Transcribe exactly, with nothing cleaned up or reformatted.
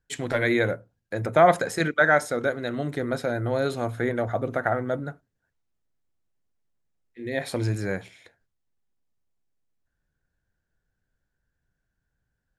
مش متغيرة. انت تعرف تأثير البجعة السوداء من الممكن مثلا ان هو يظهر فين لو حضرتك عامل مبنى؟ ان يحصل زلزال.